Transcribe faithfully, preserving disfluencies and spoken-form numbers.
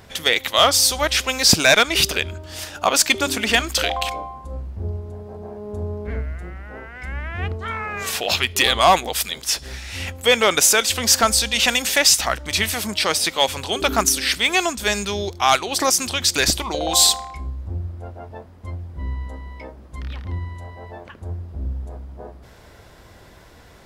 weg was. So weit springen ist leider nicht drin. Aber es gibt natürlich einen Trick. Boah, wie der im Arm aufnimmt. Wenn du an das Seil springst, kannst du dich an ihm festhalten. Mit Hilfe vom Joystick rauf und runter kannst du schwingen und wenn du A loslassen drückst, lässt du los.